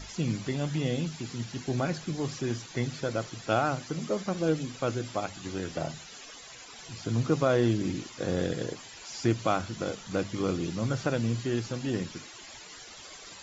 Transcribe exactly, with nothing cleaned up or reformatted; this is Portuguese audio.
sim, tem ambientes em que, por mais que você tente se adaptar, você nunca vai fazer parte de verdade. Você nunca vai é, ser parte da, daquilo ali, não necessariamente esse ambiente.